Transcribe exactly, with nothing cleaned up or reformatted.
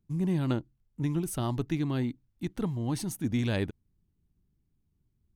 എങ്ങനെയാണ് നിങ്ങൾ സാമ്പത്തികമായി ഇത്ര മോശം സ്ഥിതിയിലായത്?